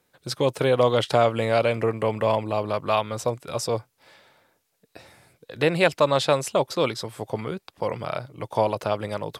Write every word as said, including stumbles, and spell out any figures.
det ska vara tre dagars tävlingar, en runda om dagen, bla bla bla. Men samtidigt, alltså, det är en helt annan känsla också liksom, för att komma ut på de här lokala tävlingarna och